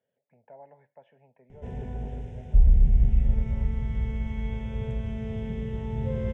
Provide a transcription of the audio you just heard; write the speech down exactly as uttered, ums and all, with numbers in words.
Pintaba los espacios interiores.